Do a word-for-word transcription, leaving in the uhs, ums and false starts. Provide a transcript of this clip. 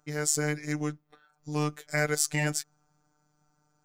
He has said it would look at askance